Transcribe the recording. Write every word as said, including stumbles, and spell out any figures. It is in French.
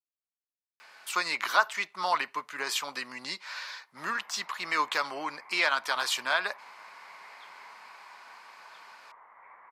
Soigner gratuitement les populations démunies, multiprimées au Cameroun et à l'international.